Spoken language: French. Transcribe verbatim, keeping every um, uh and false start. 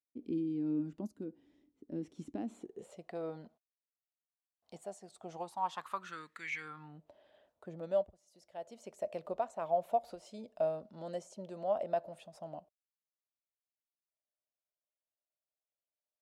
Et heu, je pense que, heu, ce qui se passe, c'est que et ça, c'est ce que je ressens à chaque fois que je que je, mmh, que je me mets en processus créatif, c'est que ça quelque part, ça renforce aussi, heu, mon estime de moi et ma confiance en moi.